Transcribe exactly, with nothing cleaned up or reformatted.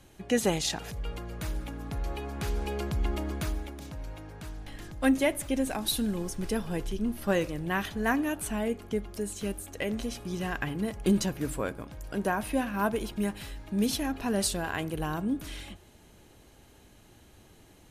Gesellschaft. Und jetzt geht es auch schon los mit der heutigen Folge. Nach langer Zeit gibt es jetzt endlich wieder eine Interviewfolge. Und dafür habe ich mir Micha Palesche eingeladen.